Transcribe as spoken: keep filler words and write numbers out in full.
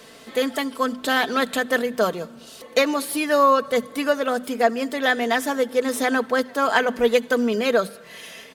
atentan contra nuestro territorio. Hemos sido testigos de los hostigamientos y la amenaza de quienes se han opuesto a los proyectos mineros.